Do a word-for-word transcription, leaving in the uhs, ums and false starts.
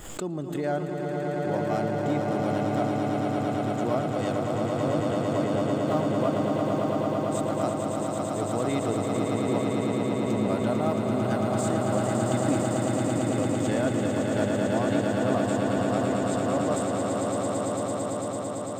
Kementerian Keuangan di perbandingkan tujuan bayaran dan faedah utang buat setelah Februari dua ribu dua puluh dua jumlah dana pemulihan aset dan M D P Berjaya didapatkan dari adalah